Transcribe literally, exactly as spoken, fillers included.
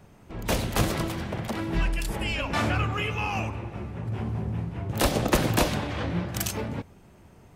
Flick and steal! Gotta reload!